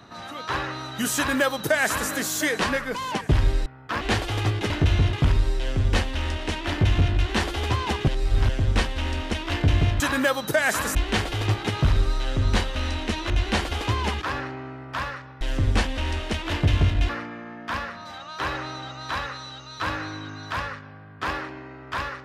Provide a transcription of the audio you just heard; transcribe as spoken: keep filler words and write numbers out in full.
You should have never passed us this shit, nigga. Should have never passed us.